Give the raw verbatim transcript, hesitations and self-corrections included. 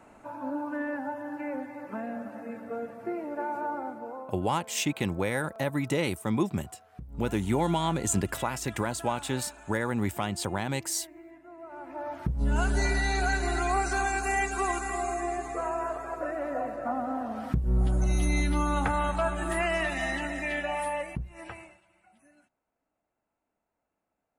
A watch she can wear every day from Movement. Whether your mom is into classic dress watches, rare and refined ceramics,